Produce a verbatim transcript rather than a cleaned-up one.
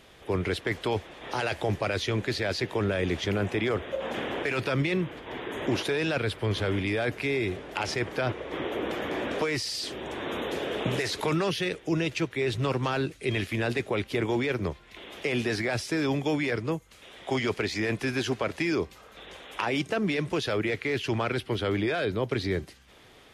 con respecto a la comparación que se hace con la elección anterior. Pero también usted en la responsabilidad que acepta, pues desconoce un hecho que es normal en el final de cualquier gobierno, el desgaste de un gobierno cuyo presidente es de su partido. Ahí también pues habría que sumar responsabilidades, ¿no, presidente?